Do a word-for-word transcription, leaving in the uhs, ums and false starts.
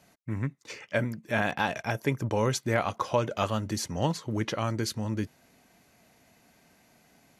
Mm-hmm. Um, uh, I, I think the boroughs there are called arrondissements. Which arrondissement did